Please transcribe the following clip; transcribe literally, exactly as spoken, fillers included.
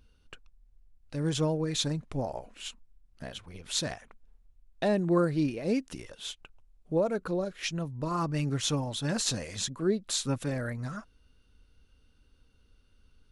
There is always Saint Paul's, as we have said. And were he atheist, what a collection of Bob Ingersoll's essays greets the faring eye.